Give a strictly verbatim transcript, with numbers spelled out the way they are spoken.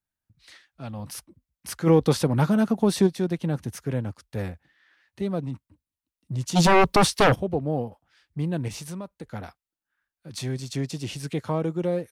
あのつ作ろうとしてもなかなかこう集中できなくて作れなくて、で今に日常としてはほぼもうみんな寝静まってからじゅうじじゅういちじ日付変わるぐらい